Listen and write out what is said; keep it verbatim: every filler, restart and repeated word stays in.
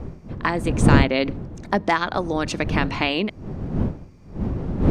as excited about a launch of a campaign